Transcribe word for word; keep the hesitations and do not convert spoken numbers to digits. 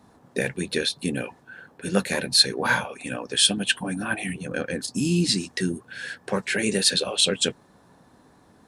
that we just, you know, we look at it and say, wow, you know, there's so much going on here. You know, it's easy to portray this as all sorts of